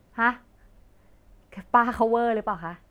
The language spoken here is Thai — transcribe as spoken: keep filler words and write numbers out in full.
ฮะป้าเขาเวอร์หรือเปล่าคะ